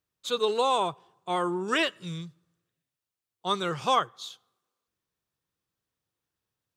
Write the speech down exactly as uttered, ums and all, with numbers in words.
So the law are written on their hearts.